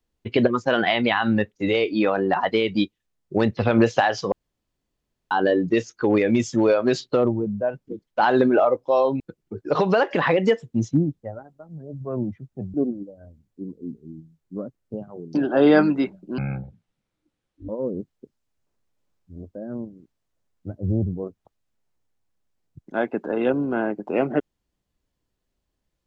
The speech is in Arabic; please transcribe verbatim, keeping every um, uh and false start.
كده مثلا ايام يا عم ابتدائي ولا اعدادي، وانت فاهم لسه عيل صغير على الديسك، ويا ميس ويا مستر والدرس وتتعلم الارقام. خد بالك الحاجات دي ما تتنسيش يعني، الواحد مهما يكبر ويشوف تديله ال- ال- ال- ال- الوقت بتاعه والايام الايام دي. دي اه يعني فاهم، مقدور برضه. آه، كانت ايام كانت ايام